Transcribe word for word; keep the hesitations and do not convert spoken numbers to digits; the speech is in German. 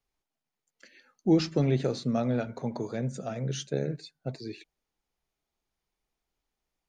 Ursprünglich aus Mangel an Konkurrenz eingestellt, hatte sich